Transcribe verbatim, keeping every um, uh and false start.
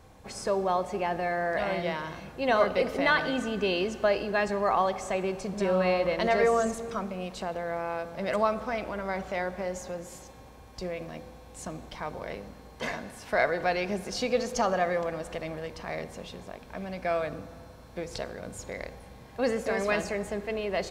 so well together, oh, and yeah. you know, it's family. Not easy days, but you guys were all excited to do no. it, and, and everyone's pumping each other up. I mean, at one point, one of our therapists was doing like some cowboy dance for everybody because she could just tell that everyone was getting really tired. So she was like, "I'm going to go and boost everyone's spirit." Was this during Western Symphony that she